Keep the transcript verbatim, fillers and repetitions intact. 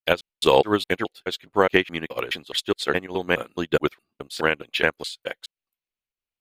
As a result, there is interest communication auditions are still annual manually done with random Chambliss X.